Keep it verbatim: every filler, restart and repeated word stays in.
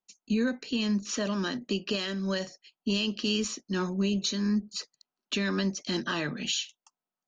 European settlement began with Yankees, Norwegians, Germans and Irish.